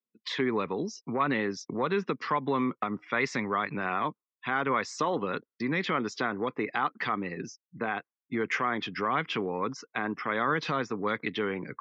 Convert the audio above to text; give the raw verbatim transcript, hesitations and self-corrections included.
two levels. One is, what is the problem I'm facing right now? How do I solve it? You need to understand what the outcome is that you're trying to drive towards and prioritize the work you're doing